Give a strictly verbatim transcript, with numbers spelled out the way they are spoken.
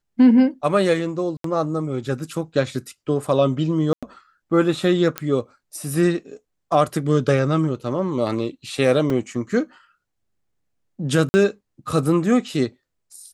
Hı hı. Ama yayında olduğunu anlamıyor. Cadı çok yaşlı, TikTok falan bilmiyor. Böyle şey yapıyor. Sizi artık böyle dayanamıyor, tamam mı? Hani işe yaramıyor çünkü. Cadı kadın diyor ki